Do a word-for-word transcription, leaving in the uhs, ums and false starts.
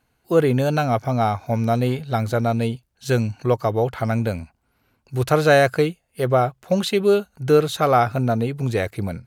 ओरैनो नाङा-फाङा हमनानै लांजानानै जों लकआपआव थानांदों, बुथारजायाखै एबा फंसेबो दोर-चाला होन्नानै बुंजायाखैमोन।